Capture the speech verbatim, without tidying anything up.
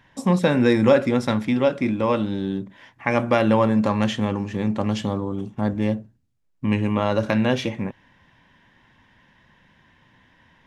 مثلا زي دلوقتي، مثلا في دلوقتي اللي هو الحاجات بقى اللي هو الانترناشونال ومش الانترناشونال والحاجات ديت، مش ما دخلناش احنا.